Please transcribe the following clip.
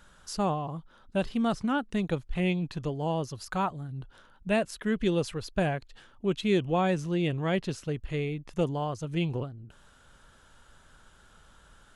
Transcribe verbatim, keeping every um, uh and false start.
saw that he must not think of paying to the laws of Scotland that scrupulous respect which he had wisely and righteously paid to the laws of England.